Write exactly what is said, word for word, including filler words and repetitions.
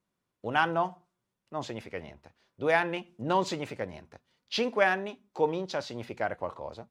Un anno? Non significa niente. Due anni? Non significa niente. Cinque anni comincia a significare qualcosa.